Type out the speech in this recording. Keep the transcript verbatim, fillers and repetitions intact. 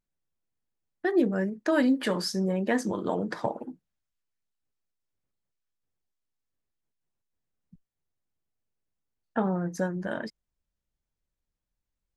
那你们都已经九十年，应该什么龙头？嗯，真的，